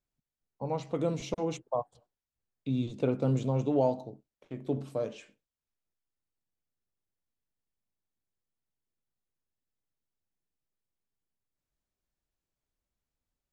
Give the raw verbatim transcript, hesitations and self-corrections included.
ou nós pagamos só o espaço e tratamos nós do álcool. O que é que tu preferes?